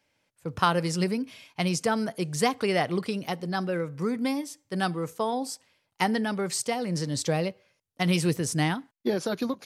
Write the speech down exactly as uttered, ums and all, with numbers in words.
for part of his living, and he's done exactly that, looking at the number of broodmares, the number of foals, and the number of stallions in Australia, and he's with us now. Yeah, so if you look